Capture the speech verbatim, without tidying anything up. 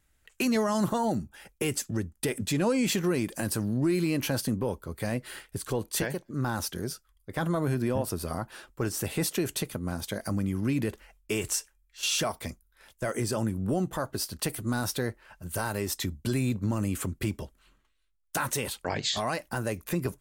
in your own home. It's ridiculous. Do you know what you should read? And it's a really interesting book, okay? It's called Ticket okay. Masters. I can't remember who the authors are, but it's the history of Ticketmaster. And when you read it, it's shocking. There is only one purpose to Ticketmaster, and that is to bleed money from people. That's it. Right. All right. And they think of